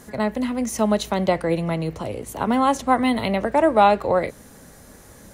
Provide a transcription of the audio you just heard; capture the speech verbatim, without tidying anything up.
and I've been having so much fun decorating my new place. At my last apartment, I never got a rug or